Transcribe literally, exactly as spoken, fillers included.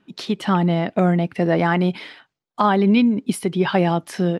iki tane örnekte de yani ailenin istediği hayatı